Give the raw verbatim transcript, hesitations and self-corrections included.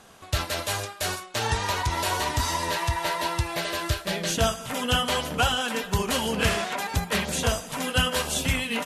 امشب خونمون بله برونه، امشب خونمون شیرین